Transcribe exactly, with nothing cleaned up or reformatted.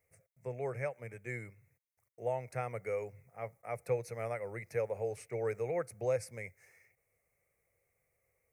the Lord helped me to do a long time ago. I've, I've told somebody, I'm not going to retell the whole story. The Lord's blessed me